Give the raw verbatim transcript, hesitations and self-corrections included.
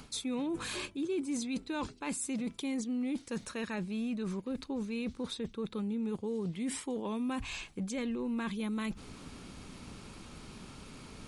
Il est dix-huit heures passées de quinze minutes. Très ravi de vous retrouver pour cet autre numéro du Forum Diallo Mariama.